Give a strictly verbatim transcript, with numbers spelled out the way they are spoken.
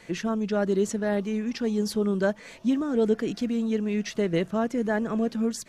Yaşam mücadelesi verdiği üç ayın sonunda yirmi Aralık iki bin yirmi üç'te vefat eden amatör